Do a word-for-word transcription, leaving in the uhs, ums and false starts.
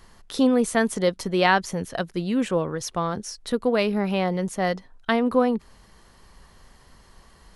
keenly sensitive to the absence of the usual response, took away her hand and said, "I am going."